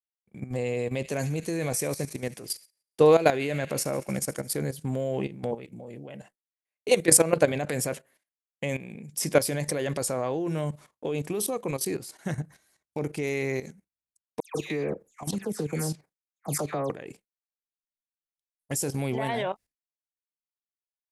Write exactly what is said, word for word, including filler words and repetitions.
Me, me transmite demasiados sentimientos. Toda la vida me ha pasado con esa canción, es muy, muy, muy buena. Y empieza uno también a pensar en situaciones que le hayan pasado a uno o incluso a conocidos, porque, porque a muchas personas han pasado por ahí. Esa es muy buena. Claro.